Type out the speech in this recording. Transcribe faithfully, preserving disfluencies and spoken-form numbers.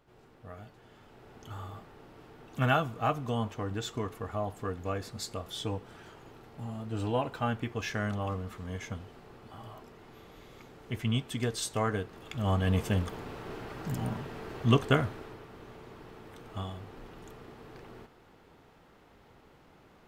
right? Uh, and I've I've gone to our Discord for help, for advice and stuff. So uh, there's a lot of kind people sharing a lot of information. Uh, if you need to get started on anything, uh, look there. Um,